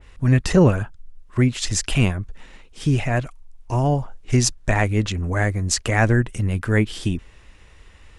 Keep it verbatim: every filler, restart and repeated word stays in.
When Attila reached his camp, he had all his baggage and wagons gathered in a great heap.